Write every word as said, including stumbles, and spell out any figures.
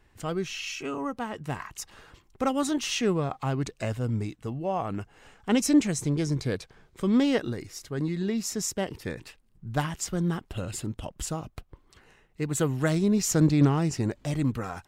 if I was sure about that. But I wasn't sure I would ever meet the one. And it's interesting, isn't it? For me at least, when you least suspect it, that's when that person pops up. It was a rainy Sunday night in Edinburgh,